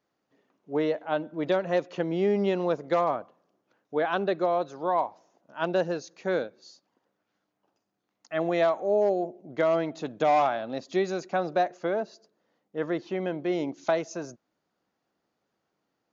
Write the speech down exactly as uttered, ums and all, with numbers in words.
We, are, we don't have communion with God. We're under God's wrath, under His curse. And we are all going to die. Unless Jesus comes back first, every human being faces death.